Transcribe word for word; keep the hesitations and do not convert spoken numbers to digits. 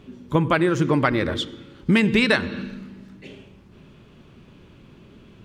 compañeros y compañeras. Mentira.